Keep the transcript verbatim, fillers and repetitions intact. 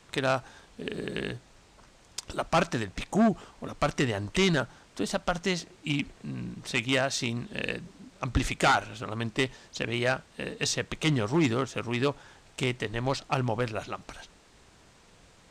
que era eh, la parte del picú o la parte de antena, todas esas partes, y mm, seguía sin eh, amplificar, solamente se veía eh, ese pequeño ruido, ese ruido que tenemos al mover las lámparas.